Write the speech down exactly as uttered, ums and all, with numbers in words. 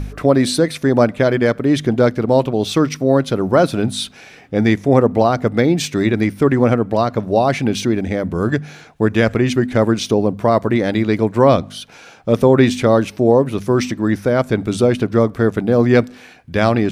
twenty-six Fremont County deputies conducted multiple search warrants at a residence in the four hundred block of Main Street and the thirty-one hundred block of Washington Street in Hamburg, where deputies recovered stolen property and illegal drugs. Authorities charged Forbes with first-degree theft and possession of drug paraphernalia. Downey is